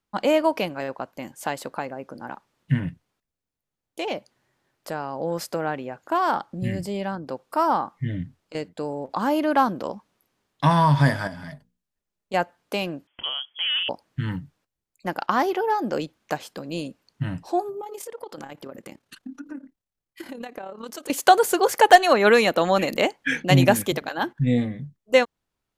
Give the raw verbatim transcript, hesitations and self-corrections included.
まあ、英語圏が良かったん最初海外行くなら。うん。で、じゃあオーストラリアかニューうん。ジーランドか、うん。えっと、アイルランドああ、はいはいはい。やってん。うん。なんかアイルランド行った人に、うん。ほんまにすることないって言われてん。なんかもうちょっと人の過ごし方にもよるんやと思うねんで。何が好うん。きとかな。うん。で